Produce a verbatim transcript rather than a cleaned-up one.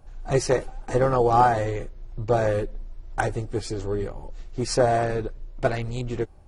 I say, I don't know why, but I think this is real. He said, but I need you to